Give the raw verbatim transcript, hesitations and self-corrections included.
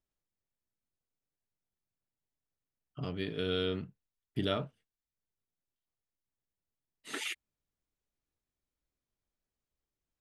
Abi e, pilav.